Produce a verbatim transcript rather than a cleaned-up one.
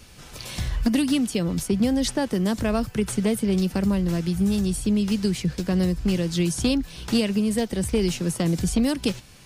К другим темам. Соединенные Штаты на правах председателя неформального объединения семи ведущих экономик мира джи семь и организатора следующего саммита «семерки»